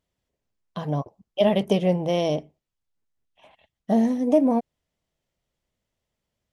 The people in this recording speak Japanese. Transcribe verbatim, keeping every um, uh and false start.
あの、やられてるんで。うーん、でも